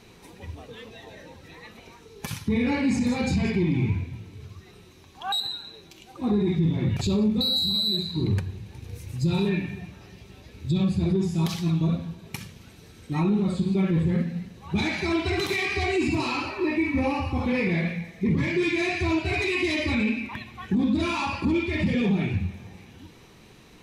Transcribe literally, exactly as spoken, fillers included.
तेरह की सेवा छह के लिए। और देखिए भाई चौदह छह स्कोर जाले जम सर्विस सात नंबर लालू का सुंदर डिफेंड बैक काउंटर को गेट पर इस बार लेकिन ड्रॉप पकड़े गए डिफेंड हुई गए काउंटर के लिए गेट पर रुद्रा आप खुल के खेलो भाई।